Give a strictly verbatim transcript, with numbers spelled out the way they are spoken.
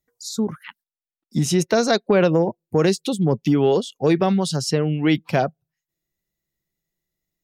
surjan. Y si estás de acuerdo, por estos motivos, hoy vamos a hacer un recap